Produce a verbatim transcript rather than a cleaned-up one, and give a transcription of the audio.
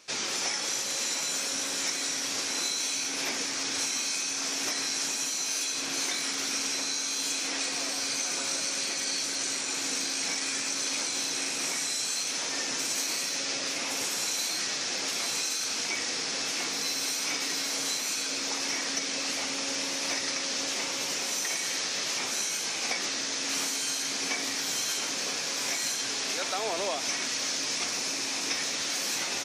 挡我路啊！